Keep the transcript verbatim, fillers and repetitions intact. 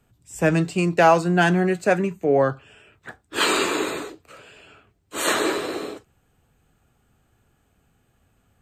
seventeen thousand nine hundred seventy-four,